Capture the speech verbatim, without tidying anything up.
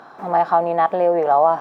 ทำไมคราวนี้นัดเร็วอีกแล้วอะ